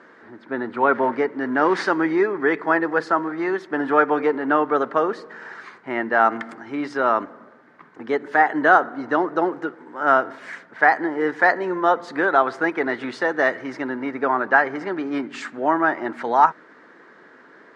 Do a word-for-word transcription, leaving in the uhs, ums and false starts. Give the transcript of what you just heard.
It's been enjoyable getting to know some of you, reacquainted with some of you. It's been enjoyable getting to know Brother Post, and um, he's um, getting fattened up. You don't don't uh, fatten fattening him up's good. I was thinking as you said that he's going to need to go on a diet. He's going to be eating shawarma and falafel.